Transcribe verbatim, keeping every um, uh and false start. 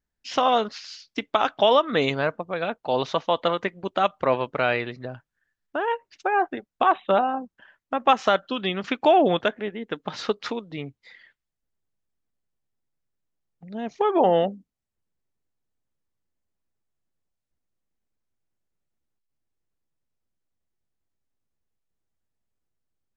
Só, tipo, a cola mesmo, era pra pegar a cola, só faltava ter que botar a prova pra eles já. É, foi assim, passar, mas passaram tudinho, não ficou um, tu acredita? Passou tudinho. É, foi bom.